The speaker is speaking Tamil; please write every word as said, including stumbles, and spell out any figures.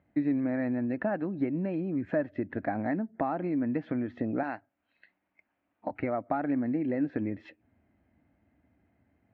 மேலே என்னந்துக்கு அதுவும் என்ஐஏ விசாரிச்சுட்டு இருக்காங்கன்னு பார்லிமெண்ட்டே சொல்லிடுச்சுங்களா. ஓகேவா, பார்லிமெண்ட்டு இல்லைன்னு சொல்லிடுச்சு.